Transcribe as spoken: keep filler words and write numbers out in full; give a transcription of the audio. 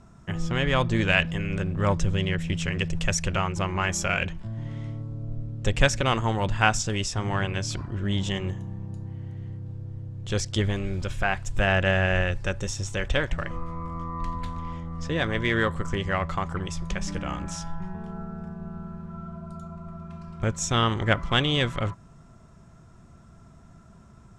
So maybe I'll do that in the relatively near future and get the Keskadons on my side. The Keskadon homeworld has to be somewhere in this region, just given the fact that uh, that this is their territory. So yeah, maybe real quickly here I'll conquer me some Keskadons. Let's um, we got plenty of, of